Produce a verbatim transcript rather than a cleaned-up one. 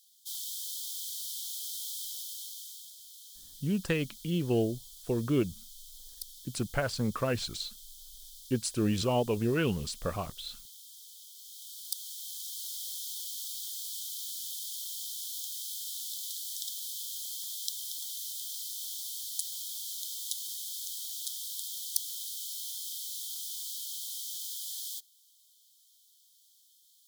You take evil for good. It's a passing crisis. It's the result of your illness, perhaps.